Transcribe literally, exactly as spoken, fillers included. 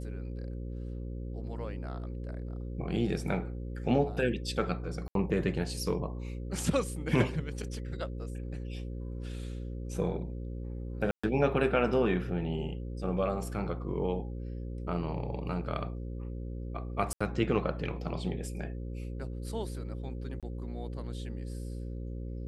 ってるんでおもろいなみたいな。まあ、いいですね。なんか思ったより近かったですね、根底的な思想が。そうですね。めっちゃ近かったですね。そう。だから自分がこれからどういうふうにそのバランス感覚をあのなんか扱っていくのかっていうのも楽しみですね。いや、そうですよね。本当に僕も楽しみです。